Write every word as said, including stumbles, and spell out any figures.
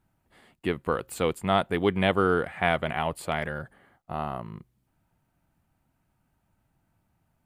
give birth. So it's not, they would never have an outsider um,